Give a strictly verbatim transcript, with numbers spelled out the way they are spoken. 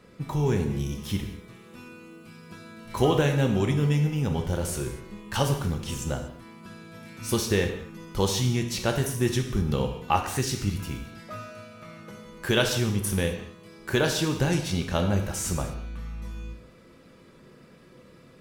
公園に生きる。広大な森の恵みがもたらす家族の絆、そして都心へ地下鉄でじゅっぷんのアクセシビリティ。暮らしを見つめ、暮らしを第一に考えた住まい。